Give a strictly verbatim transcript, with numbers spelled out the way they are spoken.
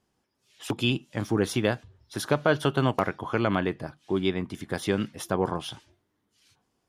Sookie, enfurecida, se escapa al sótano para recoger la maleta, cuya identificación está borrosa.